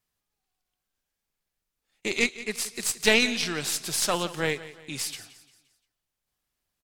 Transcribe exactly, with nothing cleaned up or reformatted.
It, it, it's, it's dangerous to celebrate Easter.